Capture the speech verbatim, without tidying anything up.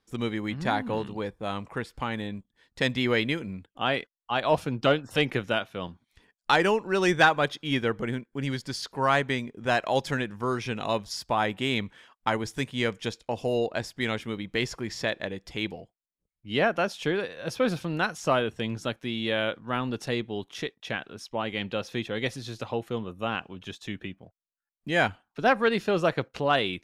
the movie we mm. tackled with um, Chris Pine and Thandiwe Newton. I, I often don't think of that film. I don't really that much either, but when he was describing that alternate version of Spy Game, I was thinking of just a whole espionage movie basically set at a table. Yeah, that's true. I suppose from that side of things, like the uh, round the table chit chat that Spy Game does feature, I guess it's just a whole film of that with just two people. Yeah. But that really feels like a play